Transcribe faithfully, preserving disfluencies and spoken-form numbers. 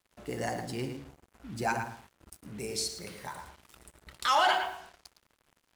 quedar ya despejado. Ahora,